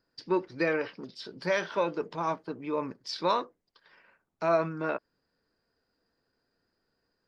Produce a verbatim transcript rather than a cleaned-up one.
book Derech Mitzvotecha, the path of your mitzvah. Um,